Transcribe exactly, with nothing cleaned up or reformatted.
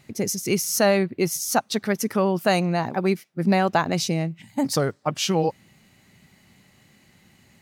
It's, it's so it's such a critical thing that we've we've nailed that this year. So I'm sure